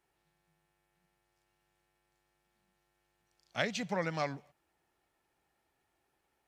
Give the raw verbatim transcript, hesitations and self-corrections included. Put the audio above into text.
Aici e problema